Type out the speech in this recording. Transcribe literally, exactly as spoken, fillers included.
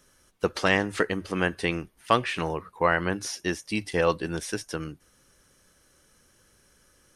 The plan for implementing functional requirements is detailed in the system.